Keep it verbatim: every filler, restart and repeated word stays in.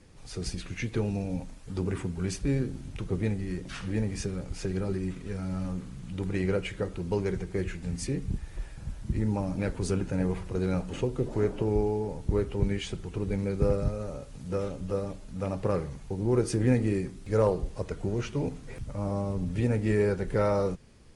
с изключително добри футболисти. Тук винаги, винаги са, са играли а, добри играчи, както българи, така и чужденци. Има някакво залитане в определена посока, което, което ние ще се потрудим да, да, да, да направим. Подгорец е винаги играл атакуващо, а, винаги е така